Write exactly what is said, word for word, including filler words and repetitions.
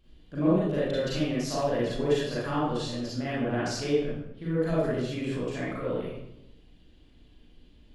The moment that D'Artagnan saw that his wish was accomplished and his man would not escape him, he recovered his usual tranquility.